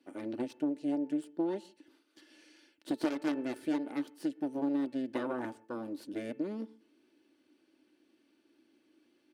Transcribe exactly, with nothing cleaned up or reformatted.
Einrichtung hier in Duisburg. Zurzeit haben wir vierundachtzig Bewohner, die dauerhaft bei uns leben.